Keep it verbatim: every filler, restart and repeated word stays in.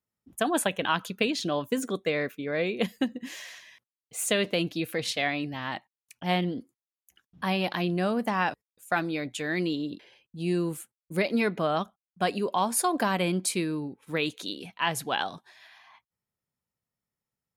it's almost like an occupational physical therapy, right? So thank you for sharing that. And I I know that from your journey, you've written your book, but you also got into Reiki as well.